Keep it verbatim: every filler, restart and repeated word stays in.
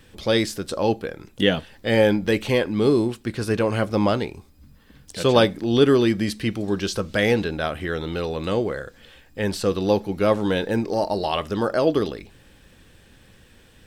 place that's open. Yeah. And they can't move because they don't have the money. Gotcha. So, like, literally these people were just abandoned out here in the middle of nowhere. And so the local government, and a lot of them are elderly.